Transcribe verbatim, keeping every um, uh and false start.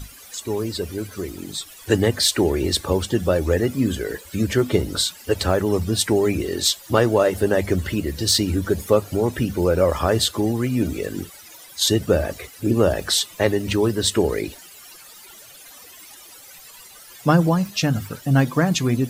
Stories of your dreams. The next story is posted by Reddit user Future Kings. The title of the story is, My wife and I competed to see who could fuck more people at our high school reunion. Sit back, relax, and enjoy the story. My wife Jennifer and I graduated